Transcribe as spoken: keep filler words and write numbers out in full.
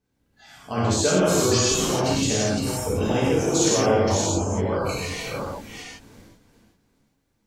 On December first, twenty ten, the plaintiff was tried in New York.